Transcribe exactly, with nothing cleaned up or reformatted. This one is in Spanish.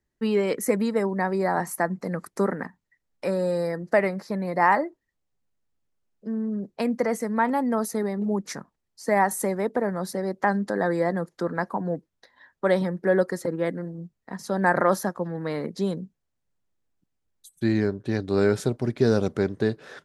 vive- se vive una vida bastante nocturna. Eh, pero en general, mm, entre semana no se ve mucho. O sea, se ve, pero no se ve tanto la vida nocturna como, por ejemplo, lo que sería en una zona rosa como Medellín. Sí, entiendo. Debe ser porque de repente